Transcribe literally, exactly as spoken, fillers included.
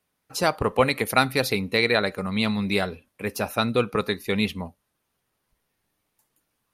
Acha propone que Francia se integre a la economía mundial, rechazando el proteccionismo.